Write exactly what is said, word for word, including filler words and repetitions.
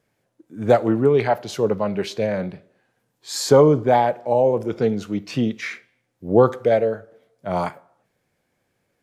that we really have to sort of understand so that all of the things we teach work better, uh,